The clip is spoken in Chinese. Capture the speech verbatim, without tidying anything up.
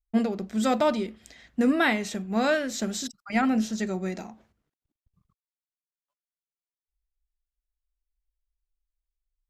的，我都不知道到底能买什么，什么是什么样的是这个味道。